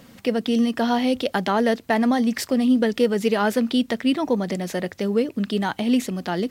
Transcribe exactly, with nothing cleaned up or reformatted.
के वकील ने कहा है कि अदालत पैनामा लीक्स को नहीं बल्कि वजीर आजम की तकरीरों को मद्देनजर रखते हुए उनकी नाअहली से मुतालिक